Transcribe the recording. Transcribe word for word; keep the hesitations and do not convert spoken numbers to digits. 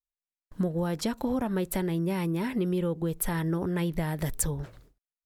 mũgwanja kũhũra maita na inyanya nĩ mĩrongo ĩtano na ithathatũ.